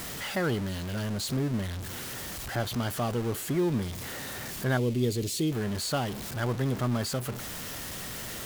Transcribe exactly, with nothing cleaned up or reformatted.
hairy man, and I am a smooth man. Perhaps my father will feel me. Then I will be as a deceiver in his sight, and I will bring upon myself a